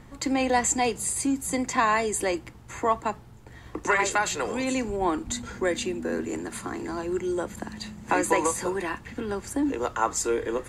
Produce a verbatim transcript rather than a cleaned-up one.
To me last night, suits and ties, like proper British I fashion awards. I really want Reggie and Burley in the final. I would love that. People I was like, so would I. People love them. People absolutely love